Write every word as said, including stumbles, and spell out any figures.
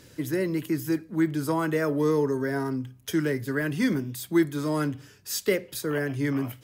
Is there, Nick, is that we've designed our world around two legs, around humans. We've designed steps around humans.